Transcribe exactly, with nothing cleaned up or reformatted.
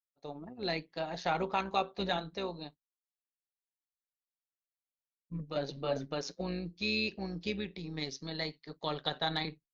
तो मैं लाइक शाहरुख खान को आप तो जानते होंगे। बस बस बस उनकी उनकी भी टीम है इसमें, लाइक कोलकाता नाइट